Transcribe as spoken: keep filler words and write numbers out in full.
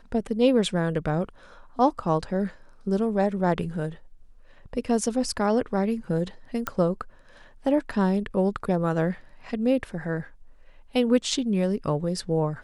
but the neighbors round about all called her Little Red Riding Hood, because of a scarlet riding hood and cloak that her kind old grandmother had made for her, and which she nearly always wore.